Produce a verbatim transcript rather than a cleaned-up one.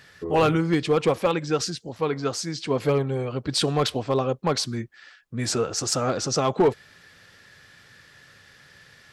Pour la lever, tu vois, tu vas faire l'exercice pour faire l'exercice, tu vas faire une répétition max pour faire la rep max, mais, mais ça, ça, ça, ça sert à quoi?